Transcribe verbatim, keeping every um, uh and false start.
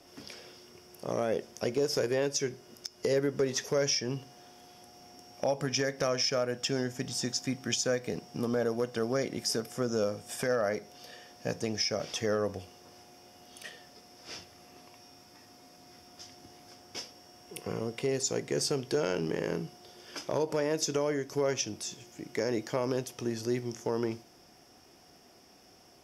Alright, I guess I've answered everybody's question. All projectiles shot at two hundred fifty-six feet per second, no matter what their weight, except for the ferrite. That thing shot terrible. Okay, so I guess I'm done, man. I hope I answered all your questions. If you got any comments, please leave them for me.